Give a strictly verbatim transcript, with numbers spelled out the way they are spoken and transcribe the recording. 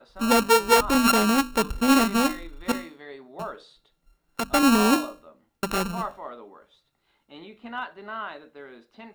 very, very, very, very worst of all of them. Far, far the worst. And you cannot deny that there is ten